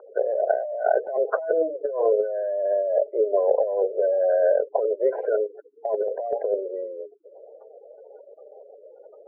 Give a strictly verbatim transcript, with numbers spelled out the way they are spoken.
uh, some kind of, uh, you know, of uh, conviction on the part of the